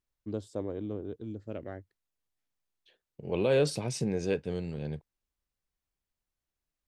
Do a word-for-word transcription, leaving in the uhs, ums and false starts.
ده السما، ايه اللي إيه اللي فرق معاك؟ والله يا اسطى حاسس اني زهقت منه يعني.